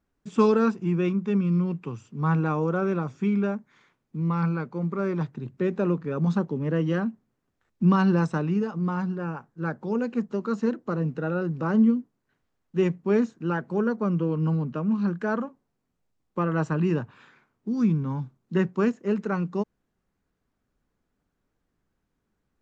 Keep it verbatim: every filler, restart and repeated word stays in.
horas y veinte minutos, más la hora de la fila, más la compra de las crispetas, lo que vamos a comer allá, más la salida, más la, la cola que toca hacer para entrar al baño, después la cola cuando nos montamos al carro para la salida. Uy, no. Después el trancón.